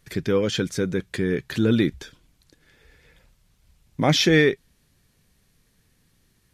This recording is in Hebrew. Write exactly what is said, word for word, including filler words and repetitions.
כתיאוריה של צדק כללית. מה